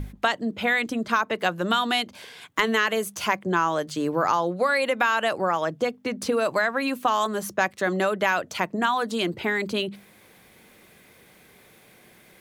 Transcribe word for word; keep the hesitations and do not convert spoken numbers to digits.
button parenting topic of the moment, and that is technology. We're all worried about it. We're all addicted to it. Wherever you fall on the spectrum, no doubt technology and parenting